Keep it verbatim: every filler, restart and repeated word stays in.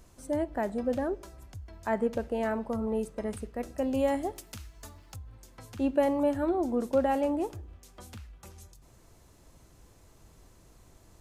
है काजू बादाम, आधे पके आम को हमने इस तरह से कट कर लिया है। टी पैन में हम गुड़ को डालेंगे।